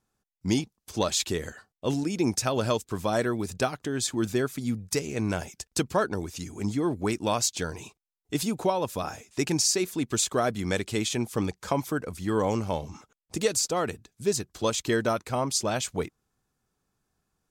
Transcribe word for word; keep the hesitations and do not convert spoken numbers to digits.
Meet PlushCare, a leading telehealth provider with doctors who are there for you day and night to partner with you in your weight loss journey. If you qualify, they can safely prescribe you medication from the comfort of your own home. To get started, visit plushcare.com slash weight.